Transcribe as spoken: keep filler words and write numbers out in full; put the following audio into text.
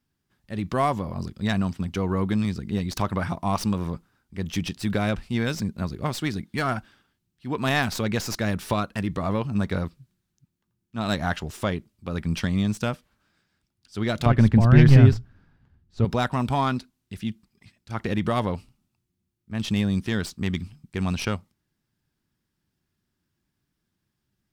Eddie Bravo. I was like, yeah, I know him from like Joe Rogan. He's like, yeah, he's talking about how awesome of a, like a jiu-jitsu guy he is. And I was like, oh, sweet. He's like, yeah, he whipped my ass. So I guess this guy had fought Eddie Bravo in like a, not like actual fight, but like in training and stuff. So we got talking like to sparring, conspiracies. Yeah. So Black Round Pond, if you talk to Eddie Bravo, mention alien theorists, maybe get him on the show.